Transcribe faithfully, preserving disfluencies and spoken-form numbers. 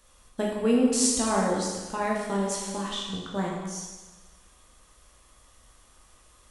Like winged stars, the fireflies flash and glance.